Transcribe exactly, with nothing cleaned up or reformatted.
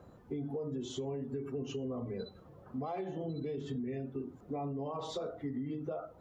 em condições de funcionamento. Mais um investimento na nossa querida